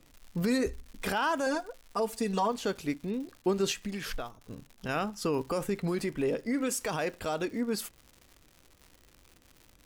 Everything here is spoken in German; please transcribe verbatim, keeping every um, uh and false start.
will gerade auf den Launcher klicken und das Spiel starten. Ja, so, Gothic Multiplayer. Übelst gehypt gerade, übelst